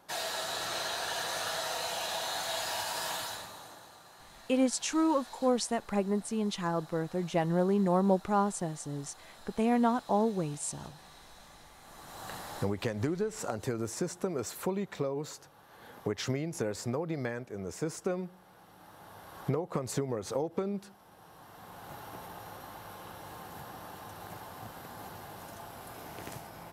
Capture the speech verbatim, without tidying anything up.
It is true, of course, that pregnancy and childbirth are generally normal processes, but they are not always so. And we can do this until the system is fully closed, which means there's no demand in the system, no consumer is opened,